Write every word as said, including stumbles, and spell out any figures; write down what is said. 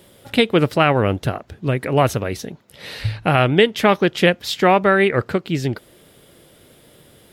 cake with a flower on top, like lots of icing. Uh, mint chocolate chip, strawberry, or cookies and